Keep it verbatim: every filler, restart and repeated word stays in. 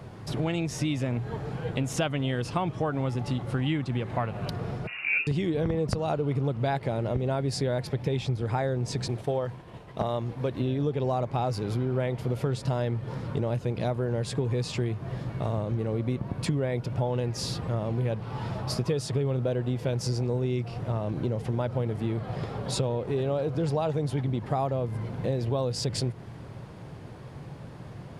Winning season in seven years, how important was it to, for you to be a part of that? It's a huge, I mean, it's a lot that we can look back on. I mean, obviously our expectations are higher than six and four. Um, but you look at a lot of positives. We were ranked for the first time, you know, I think ever in our school history. Um, you know, we beat two ranked opponents. Um, we had statistically one of the better defenses in the league, um, you know, from my point of view. So, you know, there's a lot of things we can be proud of, as well as six and